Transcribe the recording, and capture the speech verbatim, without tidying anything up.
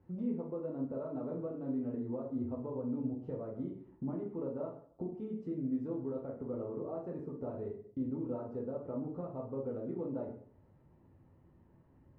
ಸುಗ್ಗಿ ಹಬ್ಬದ ನಂತರ ನವೆಂಬರ್ನಲ್ಲಿ ನಡೆಯುವ ಈ ಹಬ್ಬವನ್ನು ಮುಖ್ಯವಾಗಿ ಮಣಿಪುರದ ಕುಕಿ ಚಿನ್ ಮಿಜೋ ಬುಡಕಟ್ಟುಗಳವರು ಆಚರಿಸುತ್ತಾರೆ. ಇದು ರಾಜ್ಯದ ಪ್ರಮುಖ ಹಬ್ಬಗಳಲ್ಲಿ ಒಂದಾಗಿದೆ.